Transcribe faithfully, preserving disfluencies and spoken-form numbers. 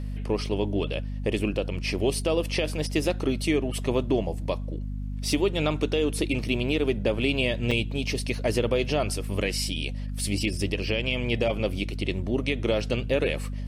прошлого года, результатом чего стало, в частности, закрытие Русского дома в Баку. Сегодня нам пытаются инкриминировать давление на этнических азербайджанцев в России в связи с задержанием недавно в Екатеринбурге граждан эр эф,